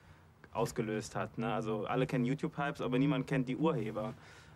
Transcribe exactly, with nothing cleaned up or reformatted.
ausgelöst hat. Ne? Also alle kennen YouTube-Hypes, aber niemand kennt die Urheber.